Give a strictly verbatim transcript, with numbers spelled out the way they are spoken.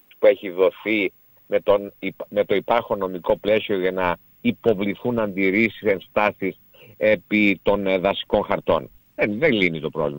που έχει δοθεί με, τον, με το υπάρχον νομικό πλαίσιο για να υποβληθούν αντιρρήσεις, ενστάσεις επί των δασικών χαρτών. Ε, δεν λύνει το πρόβλημα.